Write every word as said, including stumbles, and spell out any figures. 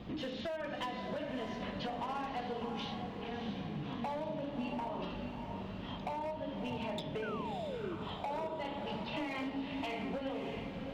to serve as witness to our evolution. All that we are, all that we have been, all that we can and will